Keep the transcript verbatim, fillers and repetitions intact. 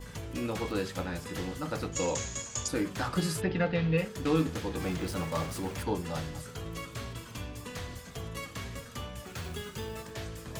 のことでしかないですけども、なんかちょっとそういう学術的な点でどういうことを勉強したのかすごく興味があります。